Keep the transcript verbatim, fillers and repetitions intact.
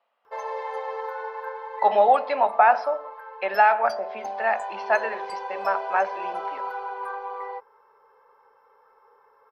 Como último paso, el agua se filtra y sale del sistema más limpio.